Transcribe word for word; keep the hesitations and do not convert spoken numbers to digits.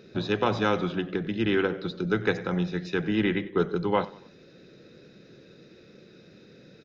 ebaseaduslike piiriületuste tõkestamiseks ja piiririkkujate tuvastamiseks